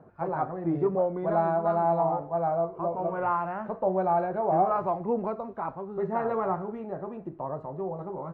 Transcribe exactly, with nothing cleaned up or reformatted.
เขาหลับสี่ชั่วโมงมีเวลาเวลาเราเวลาเราเขาตรงเวลานะเขาตรงเวลาแล้วเขาบอกเวลาสองทุ่มเขาต้องกลับเขาคือไม่ใช่แล้วเวลาเขาวิ่งเนี่ยเขาวิ่งติดต่อกันสองชั่วโมงแล้วเขาบอกว่า